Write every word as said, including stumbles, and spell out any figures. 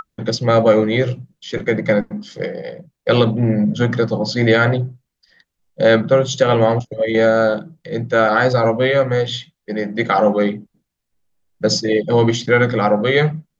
شركة اسمها بايونير. الشركة دي كانت في، يلا بدون ذكر تفاصيل يعني. آه، بتقعد تشتغل معاهم شوية. أنت عايز عربية، ماشي بنديك عربية، بس هو بيشتري لك العربية